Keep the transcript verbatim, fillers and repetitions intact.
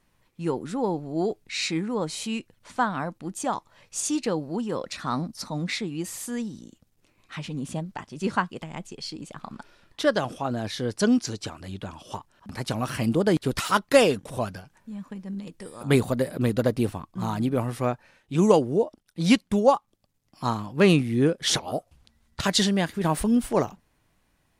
有若无，实若虚，犯而不教，昔者无有常从事于斯矣。还是你先把这句话给大家解释一下好吗？这段话呢是曾子讲的一段话，他讲了很多的就他概括的颜回的美德美活的美德的地方啊。嗯、你比方说有若无，以多啊问于少，他知识面非常丰富了。